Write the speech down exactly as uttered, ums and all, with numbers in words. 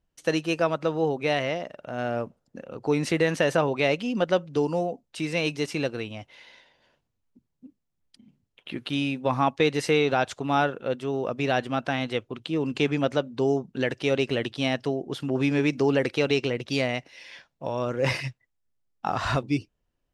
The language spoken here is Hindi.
इस तरीके का मतलब वो हो गया है, कोइंसिडेंस ऐसा हो गया है कि मतलब दोनों चीजें एक जैसी लग रही हैं। क्योंकि वहां पे जैसे राजकुमार अ, जो अभी राजमाता हैं जयपुर की, उनके भी मतलब दो लड़के और एक लड़कियां हैं, तो उस मूवी में भी दो लड़के और एक लड़कियां हैं। और अभी